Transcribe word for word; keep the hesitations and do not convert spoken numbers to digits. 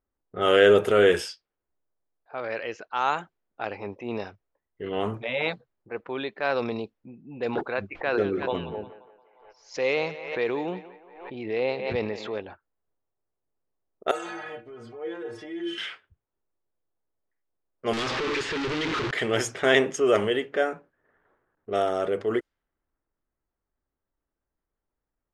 A ver, otra vez. A ver, es A, Argentina. Simón. B, República Domini- Democrática del Del Congo. Congo. C, Perú. Y D, Venezuela. Ay, pues voy a decir, nomás porque es el único que no está en Sudamérica, la República.